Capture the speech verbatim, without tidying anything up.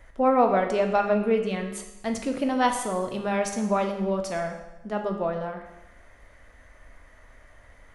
Pour over the above ingredients and cook in a vessel immersed in boiling water, double boiler.